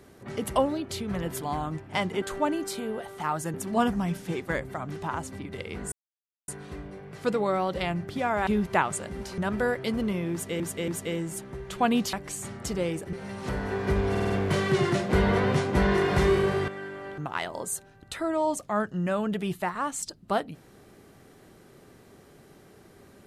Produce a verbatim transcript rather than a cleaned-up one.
It's only two minutes long, and it twenty-two thousandths, one of my favorite from the past few days. For the world and P R two thousand. Number in the news is is is twenty-two. Today's miles. Turtles aren't known to be fast, but